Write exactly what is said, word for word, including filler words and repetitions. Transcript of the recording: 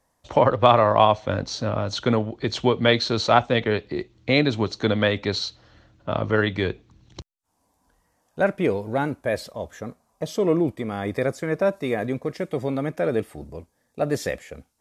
part about our offense. Uh, it's gonna, it's what makes us, I think, it, and is what's going to make us uh, very good. L'R P O, Run Pass Option, è solo l'ultima iterazione tattica di un concetto fondamentale del football, la deception.